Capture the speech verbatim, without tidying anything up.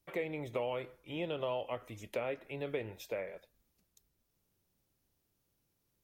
Keningsdei ien en al aktiviteit yn 'e binnenstêd.